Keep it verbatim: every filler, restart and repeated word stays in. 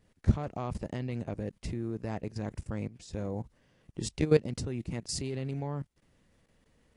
cut off the ending of it to that exact frame. So just do it until you can't see it anymore.